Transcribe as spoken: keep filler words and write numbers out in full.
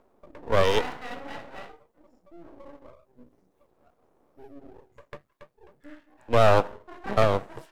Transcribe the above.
Right. Wow. Oh.